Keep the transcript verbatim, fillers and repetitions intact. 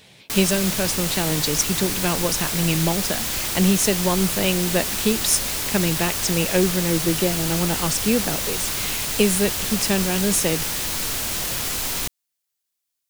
his own personal challenges. He talked about what's happening in Malta, and he said one thing that keeps coming back to me over and over again, and I want to ask you about this, is that he turned around and said,